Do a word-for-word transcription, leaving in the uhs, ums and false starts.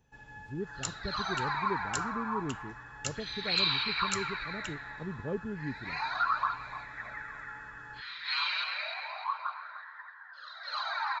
যে ট্রাকটা থেকে রডগুলো বাইরে বেরিয়ে রয়েছে হঠাৎ সেটা আমার মুখের সামনে এসে থামাতে আমি ভয় পেয়ে গিয়েছিলাম।